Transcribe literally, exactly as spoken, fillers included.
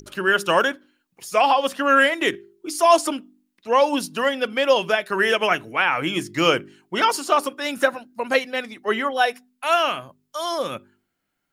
career started. We saw how his career ended. We saw some throws during the middle of that career that were like, wow, he is good. We also saw some things that from, from Peyton Manning where you're like, uh, uh.